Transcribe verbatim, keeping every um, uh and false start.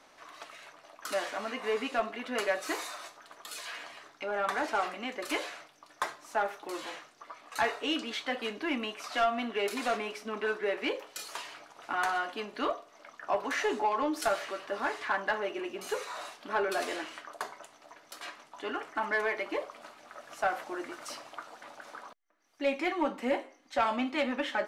ব্যাস আমাদের gravy complete হয়ে গেছে। এবার আমরা চাউমিনে এটাকে সার্ভ করব। আর এই ডিশটা কিন্তু এই মিক্স চাউমিন গ্রেভি বা মিক্স নুডল গ্রেভি কিন্তু অবশ্যই গরম সার্ভ করতে হয়, ঠান্ডা হয়ে গেলে কিন্তু ভালো লাগে না। চলুন আমরা এবার এটাকে সার্ভ করে দিচ্ছি। প্লেটের মধ্যে চাউমিনটা এভাবে